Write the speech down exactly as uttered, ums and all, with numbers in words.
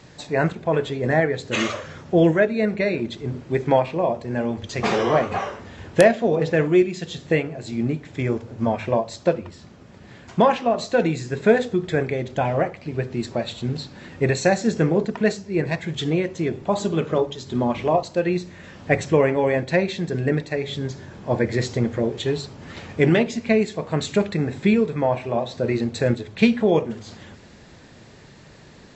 anthropology and area studies already engage in, with martial art in their own particular way. Therefore, is there really such a thing as a unique field of martial arts studies? Martial arts studies is the first book to engage directly with these questions. It assesses the multiplicity and heterogeneity of possible approaches to martial arts studies, exploring orientations and limitations of existing approaches. It makes a case for constructing the field of martial arts studies in terms of key coordinates